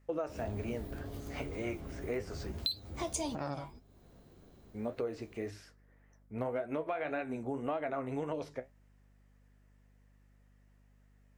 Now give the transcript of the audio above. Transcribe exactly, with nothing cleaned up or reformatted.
toda sangrienta. Eso sí. Ah. No te voy a decir que es... No, no va a ganar ningún... No ha ganado ningún Oscar.